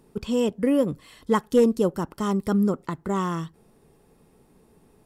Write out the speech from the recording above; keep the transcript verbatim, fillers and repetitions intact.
เทศเรื่องหลักเกณฑ์เกี่ยวกับการกำหนดอัตรา